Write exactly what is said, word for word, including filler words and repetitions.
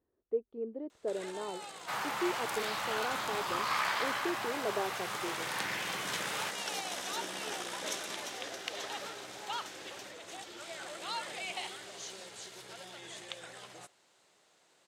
ਤੇ ਕੇਂਦਰਿਤ ਕਰਨ ਨਾਲ ਤੁਸੀਂ ਆਪਣਾ ਸਾਰਾ ਸਾਧਨ ਉਸੇ ਤੇ ਲਗਾ ਸਕਦੇ ਹੋ।